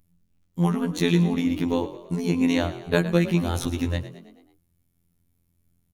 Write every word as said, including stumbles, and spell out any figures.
മുഴുവൻ ചെളി മൂടിയിരിക്കുമ്പോ നീ എങ്ങനെയാ ഡർട്ട് ബൈക്കിംഗ് ആസ്വദിക്കുന്നേ?